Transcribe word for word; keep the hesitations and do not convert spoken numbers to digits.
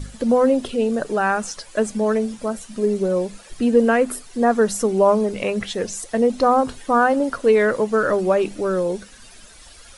The morning came at last, as mornings blessedly will, be the nights never so long and anxious, and it dawned fine and clear over a white world.